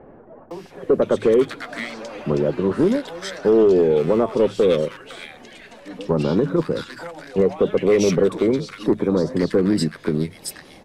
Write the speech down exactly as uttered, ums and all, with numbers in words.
Хто така Кейт? Моя дружина? О, вона хропе. Вона не хропе. Якщо по-твоєму брехун, ти тримайся на певній відстані.